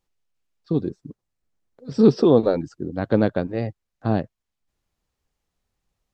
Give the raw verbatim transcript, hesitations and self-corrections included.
そうです。そう、そうなんですけど、なかなかね。はい。